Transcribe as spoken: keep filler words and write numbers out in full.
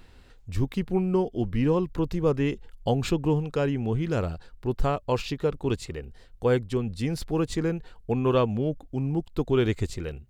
ঝুঁকিপূর্ণ ও বিরল প্রতিবাদে অংশগ্রহণকারী মহিলারা প্রথা অস্বীকার করেছিলেন, কয়েকজন জিন্স পরেছিলেন, অন্যরা মুখ উন্মুক্ত করে রেখেছিলেন।